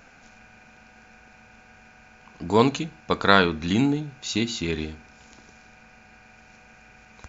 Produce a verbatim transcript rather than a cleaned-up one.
гонки по краю длинной все серии